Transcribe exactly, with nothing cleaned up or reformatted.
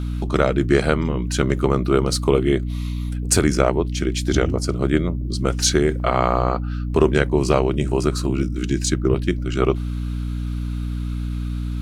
Kdy během třeba my komentujeme s kolegy celý závod, čili dvacet čtyři hodin, jsme tři a podobně jako v závodních vozech jsou vždy tři piloti, takže